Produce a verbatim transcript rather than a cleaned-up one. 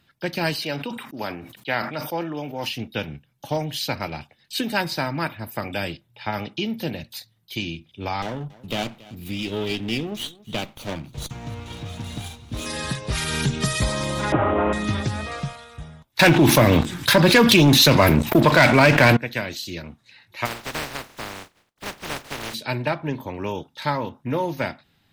กระจายเสียงทุกๆวันจากนครหลวงวอชิงตันของสหรัฐซึ่งท่านสามารถรับฟังได้ทางอินเทอร์เน็ตที่ ลาว ดอท วี โอ เอ นิวส์ ดอท คอม ท่านผู้ฟังข้าพเจ้าจริงสวรรค์ผู้ประกาศรายการกระจายเสียงท่านอันดับหนึ่งของโลกเท่า Novak